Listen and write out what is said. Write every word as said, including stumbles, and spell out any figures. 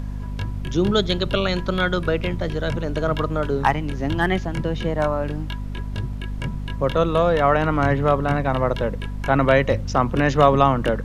Zoom లో జింక పిల్ల ఎంత ఉన్నాడు, బయట ఏంటి జిరాఫీలు ఎంత కనపడుతున్నాడు? అరే నిజంగానే సంతోషేరా వాడు. ఫోటోల్లో ఎవడైనా మహేష్ బాబులానే కనబడతాడు, కానీ బయటే సంపనేష్ బాబులా ఉంటాడు.